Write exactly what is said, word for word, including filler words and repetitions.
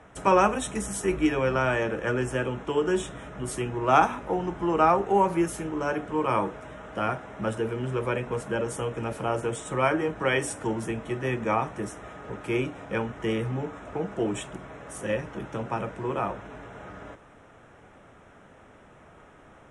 As palavras que se seguiram, ela era, elas eram todas no singular ou no plural, ou havia singular e plural, tá? Mas devemos levar em consideração que na frase Australian Preschools and Kindergartens, ok? É um termo composto, certo? Então, para plural.